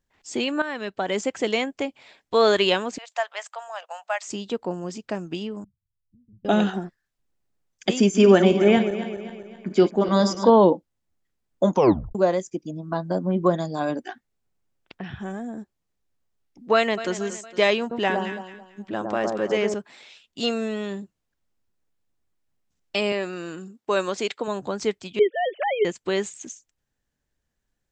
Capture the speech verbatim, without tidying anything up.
Sí, mae, me parece excelente. Podríamos ir tal vez como a algún barcillo con música en vivo. Yo me- Ajá. Sí, Sí, sí, buena idea. Yo conozco un par de lugares que tienen bandas muy buenas, la verdad. ajá. Bueno, entonces ya hay un Un plan, plan, un un plan plan para para después después de de... eso. Y mm, em, podemos ir como a un conciertillo y después.